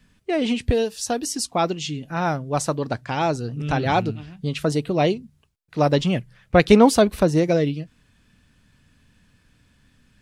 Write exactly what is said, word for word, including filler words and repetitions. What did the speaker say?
E aí a gente, sabe esses quadros de, ah, o assador da casa, entalhado, uhum. e a gente fazia aquilo lá e aquilo lá dá dinheiro. Pra quem não sabe o que fazer, galerinha,